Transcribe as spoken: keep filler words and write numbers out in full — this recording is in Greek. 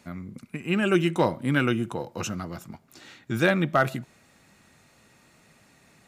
Είναι λογικό, είναι λογικό ως ένα βαθμό. Δεν υπάρχει